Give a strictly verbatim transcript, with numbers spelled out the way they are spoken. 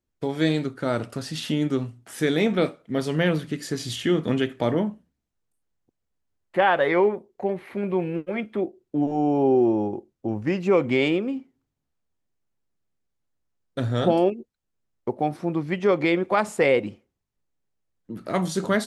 Tô vendo, cara, tô assistindo. Você lembra mais ou menos o que que você assistiu? Onde é que parou? Cara, eu confundo muito o, o videogame Aham. com. Eu confundo o videogame com a série. Ah, você conhece